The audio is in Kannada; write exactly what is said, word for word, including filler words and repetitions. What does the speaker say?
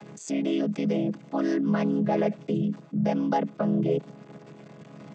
ಸಿಡಿಯುತ್ತಿದೆ ಪುಲ್ ಮಂಗಳಟ್ಟಿ ಬೆಂಬರ್ಪಂಗೆ.